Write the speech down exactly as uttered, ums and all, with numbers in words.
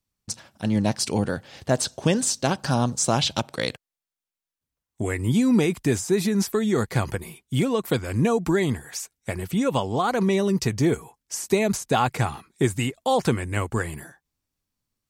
on your next order. That's quince.com slash upgrade. When you make decisions for your company, you look for the no-brainers. And if you have a lot of mailing to do, Stamps dot com is the ultimate no-brainer.